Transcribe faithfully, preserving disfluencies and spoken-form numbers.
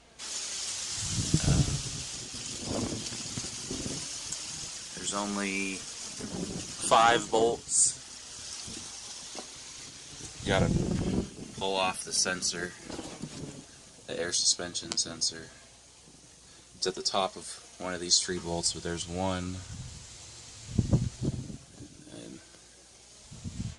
Uh, there's only five bolts. You gotta pull off the sensor, the air suspension sensor. It's at the top of one of these three bolts, but there's one.